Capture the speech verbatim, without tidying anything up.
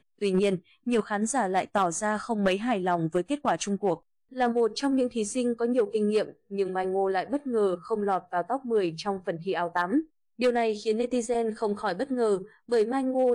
Tuy nhiên, nhiều khán giả lại tỏ ra không mấy hài lòng với kết quả chung cuộc. Là một trong những thí sinh có nhiều kinh nghiệm, nhưng Mai Ngô lại bất ngờ không lọt vào top mười trong phần thi áo tắm. Điều này khiến netizen không khỏi bất ngờ, bởi Mai Ngô